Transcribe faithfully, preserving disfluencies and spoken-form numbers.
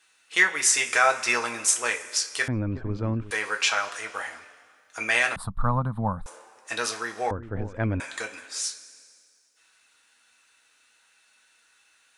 Here we see God dealing in slaves, giving them to his own favorite child Abraham, a man of superlative worth, and as a reward for his eminent goodness.